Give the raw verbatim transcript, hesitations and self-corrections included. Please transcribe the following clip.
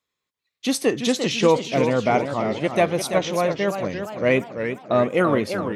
Just to just, just to show up as an aerobatic climber, you have to have a specialized airplane, right? Right? Um, air racing.